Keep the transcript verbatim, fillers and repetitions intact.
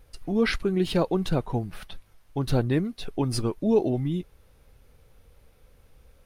Ursprünglicher Unterkunft unternimmt unsere Uromi